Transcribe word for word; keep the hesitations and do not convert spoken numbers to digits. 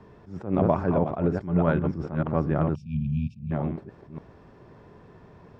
Das ist dann aber halt auch alles manuell, das ist dann quasi alles. Ja, und